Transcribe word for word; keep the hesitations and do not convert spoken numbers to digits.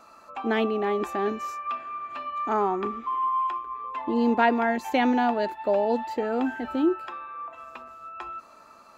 ninety-nine cents. Um, you can buy more stamina with gold too, I think.